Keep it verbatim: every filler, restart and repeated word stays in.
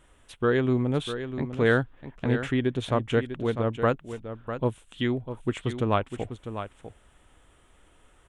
It's very luminous, very luminous and, clear, and clear, and he treated the subject, treated the with, subject a breadth with a breadth of view, of which was delightful. Which was delightful.